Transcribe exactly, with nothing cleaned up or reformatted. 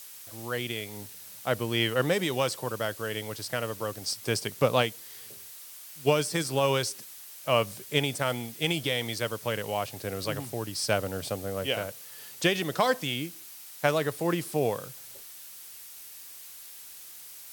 rating, I believe, or maybe it was quarterback rating, which is kind of a broken statistic, but like was his lowest of any time, any game he's ever played at Washington. It was like mm-hmm. a forty-seven or something like yeah. that. J J McCarthy had like a forty-four.